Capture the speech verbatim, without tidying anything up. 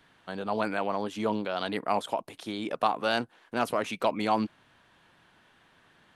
and I went there when I was younger, and I didn't. I was quite a picky eater back then, and that's what actually got me on